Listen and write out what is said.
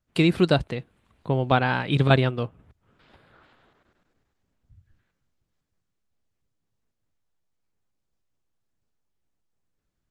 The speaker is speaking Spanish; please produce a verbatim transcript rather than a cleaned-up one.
¿Qué disfrutaste? Como para ir variando.